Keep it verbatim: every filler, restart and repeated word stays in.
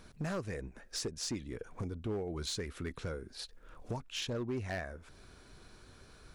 "Now then," said Celia, when the door was safely closed, "what shall we have?"